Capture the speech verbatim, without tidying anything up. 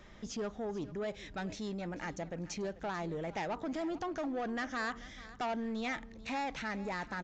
เชื้อโควิดด้วยบางทีเนี่ยมันอาจจะเป็นเชื้อกลายหรืออะไรแต่ว่าคนไข้ไม่ต้องกังวลนะคะตอนนี้แค่ทานยาตาม